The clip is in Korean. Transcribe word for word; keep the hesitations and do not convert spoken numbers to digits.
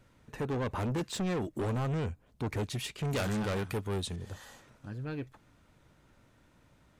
태도가 반대층의 원한을 또 결집시킨 게 아닌가 이렇게 보여집니다. 마지막에